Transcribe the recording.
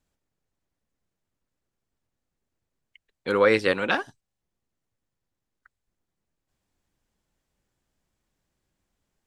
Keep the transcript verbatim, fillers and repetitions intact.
Uruguay es llanura.